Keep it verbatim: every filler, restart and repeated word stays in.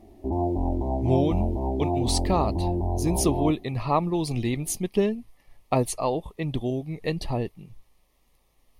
Mohn und Muskat sind sowohl in harmlosen Lebensmitteln als auch in Drogen enthalten.